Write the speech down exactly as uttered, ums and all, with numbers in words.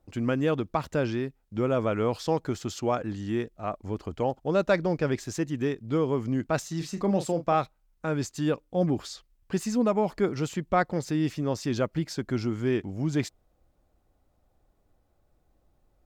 une manière de partager de la valeur sans que ce soit lié à votre temps. On attaque donc avec ces sept idées de revenus passifs. Commençons par investir en bourse. Précisons d'abord que je ne suis pas conseiller financier. J'applique ce que je vais vous expliquer.